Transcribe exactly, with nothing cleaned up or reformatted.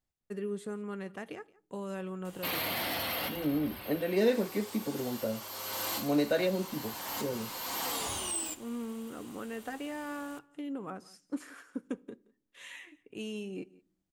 ¿Retribución monetaria o de algún otro tipo? Mm, en realidad de cualquier tipo preguntaba. Monetaria es un tipo, creo yo. Mm, monetaria y no más. Y